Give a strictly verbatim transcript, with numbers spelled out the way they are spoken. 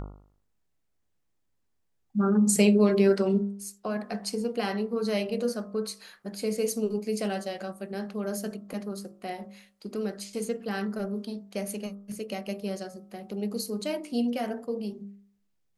हाँ सही बोल रही हो तुम। और अच्छे से प्लानिंग हो जाएगी तो सब कुछ अच्छे से स्मूथली चला जाएगा, वरना थोड़ा सा दिक्कत हो सकता है। तो तुम अच्छे से प्लान करो कि कैसे कैसे क्या क्या किया जा सकता है। तुमने कुछ सोचा है थीम क्या रखोगी?